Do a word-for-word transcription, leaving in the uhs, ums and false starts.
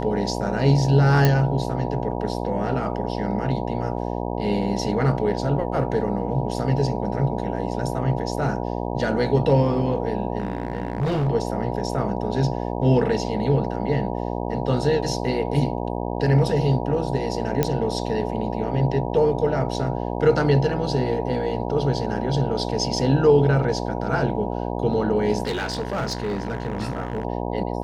por estar aislada justamente por pues toda la porción marítima, eh, se iban a poder salvar, pero no, justamente se encuentran con que la isla estaba infestada. Ya luego todo el, el, el mundo estaba infestado, entonces, o Resident Evil también. Entonces, eh, eh, tenemos ejemplos de escenarios en los que definitivamente todo colapsa, pero también tenemos eh, eventos o escenarios en los que sí se logra rescatar algo, como lo es The Last of Us, que es la que nos trajo en este